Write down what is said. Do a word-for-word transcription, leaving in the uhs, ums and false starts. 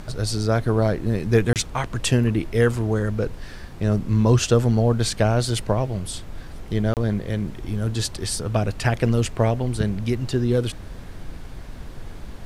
That's exactly right. There's opportunity everywhere, but you know, most of them are disguised as problems. You know, and and you know, just it's about attacking those problems and getting to the other.